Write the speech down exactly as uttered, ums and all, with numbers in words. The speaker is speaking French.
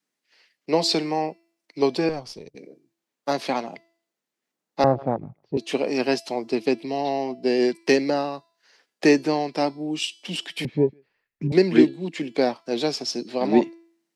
Non seulement l'odeur, c'est infernal, infernal. Et tu re- il reste dans des vêtements, des, tes mains, tes dents, ta bouche, tout ce que tu fais. Même le Oui, goût, tu le perds. Déjà, ça, c'est vraiment oui.